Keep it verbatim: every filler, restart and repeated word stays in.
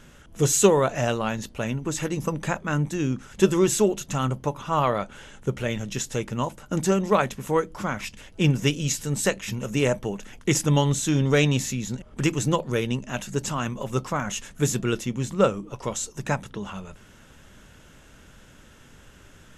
Vosura Airlines plane was heading from Kathmandu to the resort town of Pokhara. The plane had just taken off and turned right before it crashed in the eastern section of the airport. It's the monsoon rainy season, but it was not raining at the time of the crash. Visibility was low across the capital, however.